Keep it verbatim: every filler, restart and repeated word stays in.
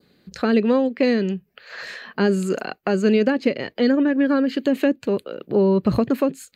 צריכה לגמור, כן. אז, אז אני יודעת שאין הרבה גמירה משותפת, או, או פחות נפוץ.